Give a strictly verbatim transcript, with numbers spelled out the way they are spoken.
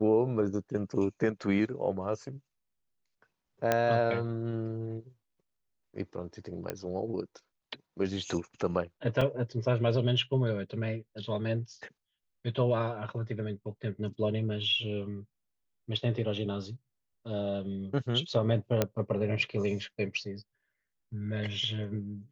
vou, mas eu tento, tento ir ao máximo. Um, okay. E pronto, eu tenho mais um ou outro. Mas diz tu também. Então, tu estás mais ou menos como eu. Eu também, atualmente, eu estou há, há relativamente pouco tempo na Polónia, mas, um, mas tento ir ao ginásio. Um, uhum. Especialmente para, para perder uns quilinhos que bem preciso. Mas um,